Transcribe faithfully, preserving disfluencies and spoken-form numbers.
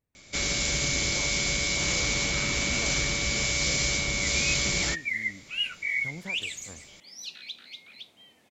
병사들. 네.